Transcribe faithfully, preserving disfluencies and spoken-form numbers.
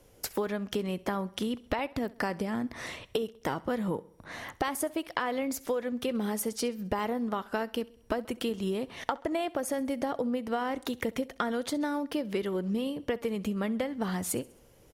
Forum के नेताओं की बैठक का ध्यान एकता पर हो। पैसिफिक आइलैंड्स फोरम के महासचिव बैरन वाका के पद के लिए अपने पसंदीदा उम्मीदवार की कथित आलोचनाओं के विरोध में प्रतिनिधिमंडल वहां से